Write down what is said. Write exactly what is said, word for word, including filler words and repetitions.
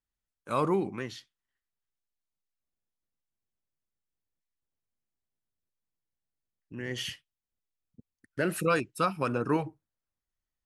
اه رو ماشي. ماشي. ده الفرايد صح ولا الرو؟